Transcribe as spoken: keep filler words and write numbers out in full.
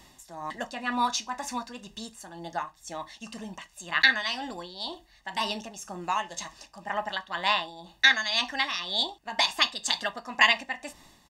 Lo chiamiamo cinquanta sfumature di Pizzolo in negozio. Il tuo lui impazzirà. Ah, non hai un lui? Vabbè, io mica mi sconvolgo, cioè, comprarlo per la tua lei. Ah, non hai neanche una lei? Vabbè, sai che c'è, te lo puoi comprare anche per te.